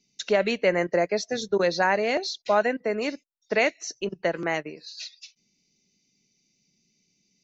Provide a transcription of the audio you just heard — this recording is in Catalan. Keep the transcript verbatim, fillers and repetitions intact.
Els que habiten entre aquestes dues àrees poden tenir trets intermedis.